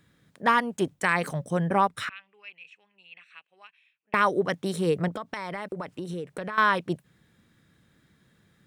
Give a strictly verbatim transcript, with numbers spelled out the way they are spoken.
ด้านจิตใจของคนรอบข้างด้วยในช่วงนี้นะคะเพราะว่าดาวอุบัติเหตุมันก็แปลได้อุบัติเหตุก็ได้ปิด